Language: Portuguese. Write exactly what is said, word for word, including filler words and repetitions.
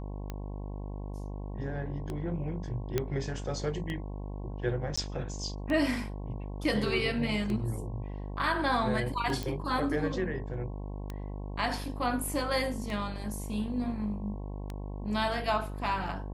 E aí doía muito. E eu comecei a chutar só de bico, porque era mais fácil. Que doía menos. Ah, não, mas eu acho que quando... a perna direita, né? Acho que quando você lesiona, assim, não, não é legal ficar